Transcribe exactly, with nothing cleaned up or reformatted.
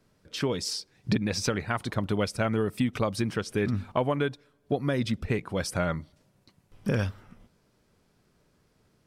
choice. You didn't necessarily have to come to West Ham. There were a few clubs interested. Mm. I wondered, what made you pick West Ham? Yeah.